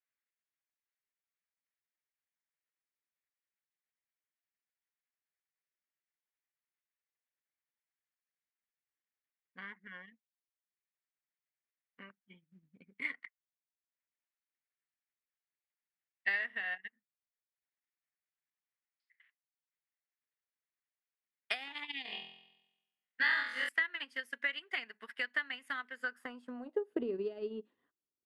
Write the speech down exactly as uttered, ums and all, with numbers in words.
Uhum. Ok. Aham. É. Não, justamente, eu super entendo, porque eu também sou uma pessoa que sente muito frio, e aí